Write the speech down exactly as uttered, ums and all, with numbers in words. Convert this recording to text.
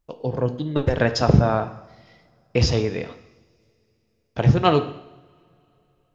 o rotundamente rechaza esa idea. Parece una locura.